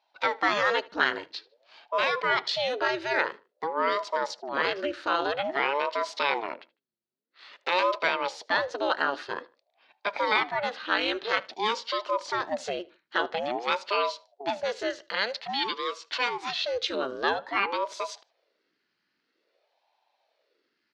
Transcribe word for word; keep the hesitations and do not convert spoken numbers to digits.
of Bionic Planet. Now brought to you by Vera, the world's most widely followed environmental standard. And by Responsible Alpha, a collaborative high-impact E S G consultancy helping investors, businesses, and communities transition to a low-carbon system.